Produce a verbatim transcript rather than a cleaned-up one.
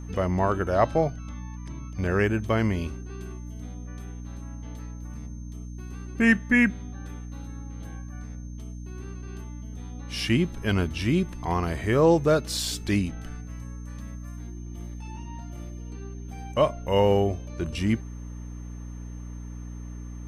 by Margaret Apple, narrated by me. Beep beep. Sheep in a Jeep on a hill that's steep. Uh-oh, the Jeep